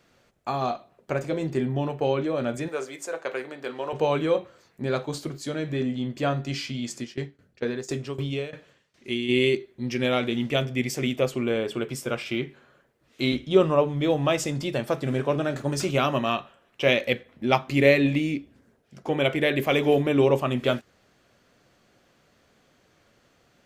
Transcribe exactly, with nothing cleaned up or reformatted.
ha praticamente il monopolio, è un'azienda svizzera che ha praticamente il monopolio nella costruzione degli impianti sciistici, cioè delle seggiovie e in generale degli impianti di risalita sulle, sulle piste da sci. E io non l'avevo mai sentita, infatti non mi ricordo neanche come si chiama, ma cioè è la Pirelli, come la Pirelli fa le gomme, loro fanno impianti.